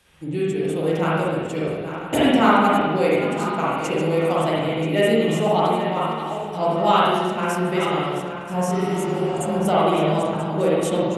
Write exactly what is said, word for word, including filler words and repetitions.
你就觉得说，哎，他根本就他他不会就是把权威放在眼里，但是你说好听的话，好的话就是他是非常，他是一直有创造力，然后他会受。